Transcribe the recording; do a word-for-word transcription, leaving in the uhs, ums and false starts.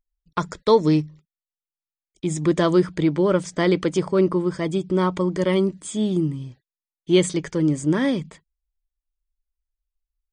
«А кто вы?» Из бытовых приборов стали потихоньку выходить на пол гарантийные. Если кто не знает...